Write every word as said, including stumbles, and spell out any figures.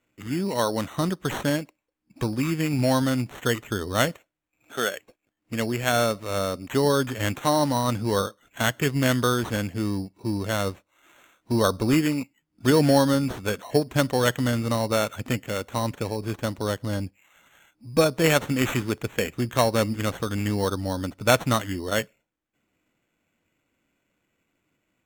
you are one hundred percent believing Mormon straight through, right? Correct. You know, we have uh, George and Tom on who are active members and who who have who are believing real Mormons that hold temple recommends and all that. I think uh, Tom still holds his temple recommend, but they have some issues with the faith. We call them, you know, sort of New Order Mormons, but that's not you, right?